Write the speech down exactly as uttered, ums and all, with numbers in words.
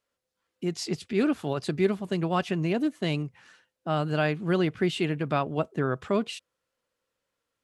it's it's beautiful. It's a beautiful thing to watch. And the other thing uh, that I really appreciated about what their approach